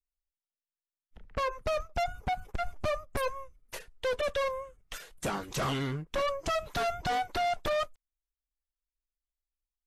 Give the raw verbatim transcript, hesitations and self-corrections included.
Dun dun dun dun dun dun dun.